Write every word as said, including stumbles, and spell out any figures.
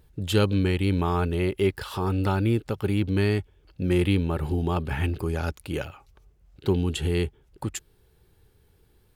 جب میری ماں نے ایک خاندانی تقریب میں میری مرحومہ بہن کو یاد کیا تو مجھے کچھ